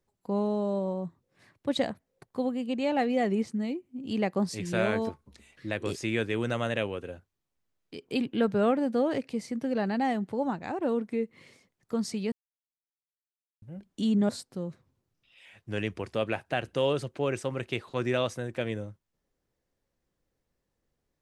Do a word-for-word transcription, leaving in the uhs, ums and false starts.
Co... Pucha, como que quería la vida Disney y la consiguió. Exacto. La Y, consiguió de una manera u otra. y- y lo peor de todo es que siento que la nana es un poco macabra porque consiguió Ujú. y no esto. No le importó aplastar todos esos pobres hombres que dejó tirados en el camino.